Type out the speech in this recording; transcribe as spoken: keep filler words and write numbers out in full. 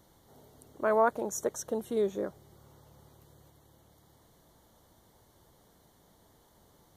My walking sticks confuse you.